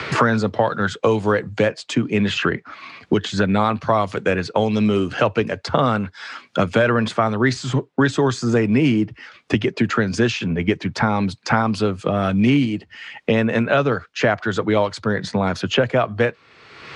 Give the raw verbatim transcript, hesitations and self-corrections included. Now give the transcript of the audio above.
friends and partners over at Vets to Industry, which is a nonprofit that is on the move, helping a ton of veterans find the resources they need to get through transition, to get through times times of uh, need, and, and other chapters that we all experience in life. So check out Vet